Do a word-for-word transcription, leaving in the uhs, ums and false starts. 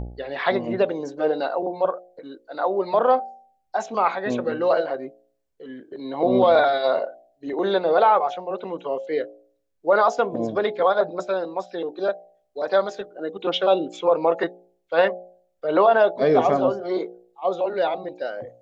يعني حاجه مم. جديده بالنسبه لي. انا اول مره انا اول مره اسمع حاجه شبه اللي هو قالها دي، ان هو مم. بيقول لي انا بلعب عشان مراتي متوفيه. وانا اصلا بالنسبه لي كولد مثلا مصري وكده، وقتها مثلا انا كنت بشتغل في سوبر ماركت، فاهم؟ فاللي هو انا كنت ايوه عاوز فاهم اقول له ايه، عاوز اقول له يا عم انت